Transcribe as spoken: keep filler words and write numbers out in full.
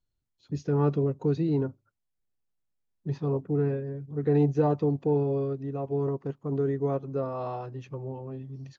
sistemato qualcosina. Mi sono pure organizzato un po' di lavoro per quanto riguarda, diciamo, il